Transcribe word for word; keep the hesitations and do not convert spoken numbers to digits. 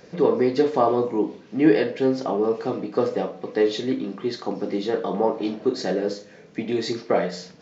To a major farmer group, new entrants are welcome because they potentially increase competition among input sellers, reducing price.